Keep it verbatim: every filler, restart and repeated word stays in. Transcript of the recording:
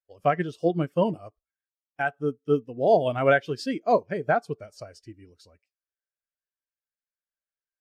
Well, if I could just hold my phone up at the, the, the wall and I would actually see, oh, hey, that's what that size T V looks like.